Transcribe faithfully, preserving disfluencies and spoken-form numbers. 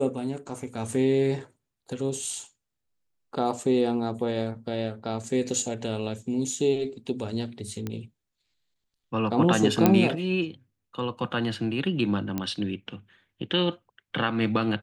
banyak kafe-kafe, terus kafe yang apa ya, kayak kafe terus ada live musik itu banyak di sini. Kalau Kamu kotanya suka nggak? sendiri, kalau kotanya sendiri gimana Mas Dwi itu? Itu rame banget